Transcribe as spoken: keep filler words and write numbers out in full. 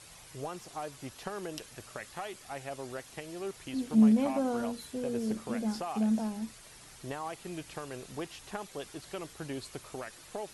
Once I've determined the correct height, I have a rectangular piece for my top rail that is the correct size. Now I can determine which template is going to produce the correct profile.